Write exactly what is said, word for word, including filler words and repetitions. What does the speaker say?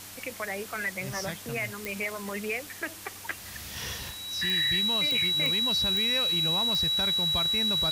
Es que por ahí con la tecnología no me llevo muy bien. Sí, vimos, sí. Vi, lo vimos al video y lo vamos a estar compartiendo para